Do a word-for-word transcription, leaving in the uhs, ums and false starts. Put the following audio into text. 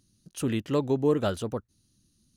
चुलींतलो गोबोर घालचो पडटा.